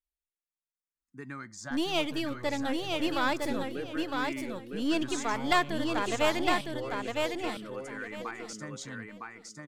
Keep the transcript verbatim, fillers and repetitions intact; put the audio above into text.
നീ എഴുതിയ ഉത്തരങ്ങൾ നീ വായിച്ചു നോക്കി നീ വായിച്ചു നോക്കി നീ എനിക്ക് വല്ലാത്തൊരു തലവേദന തലവേദനയാണ്.